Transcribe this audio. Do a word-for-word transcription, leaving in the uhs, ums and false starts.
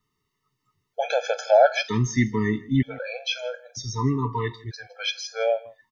Unter Vertrag stand sie bei Evil Angel in Zusammenarbeit mit dem Regisseur